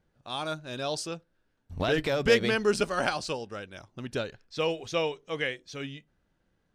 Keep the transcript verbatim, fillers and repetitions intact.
Anna and Elsa. Let big, it go, baby. Big members of our household right now. Let me tell you. So, so okay. So you,